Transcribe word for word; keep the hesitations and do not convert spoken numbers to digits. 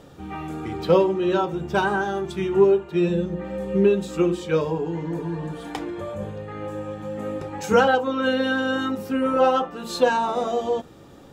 He told me of the times he worked in minstrel shows, traveling throughout the South.